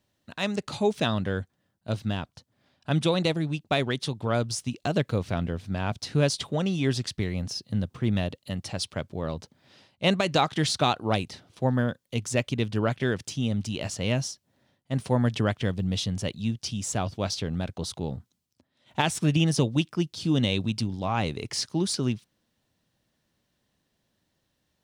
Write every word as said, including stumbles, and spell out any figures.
I'm the co-founder of Mappd. I'm joined every week by Rachel Grubbs, the other co-founder of Mappd, who has twenty years experience in the pre-med and test prep world, and by Doctor Scott Wright, former executive director of T M D S A S and former director of admissions at U T Southwestern Medical School. Ask the Dean is a weekly Q and A we do live exclusively